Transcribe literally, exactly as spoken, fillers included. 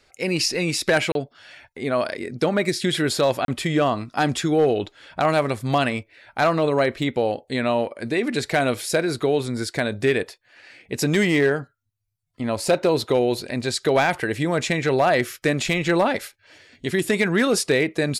Any any special, you know, don't make excuses for yourself. I'm too young. I'm too old. I don't have enough money. I don't know the right people. You know, David just kind of set his goals and just kind of did it. It's a new year. You know, set those goals and just go after it. If you want to change your life, then change your life. If you're thinking real estate, then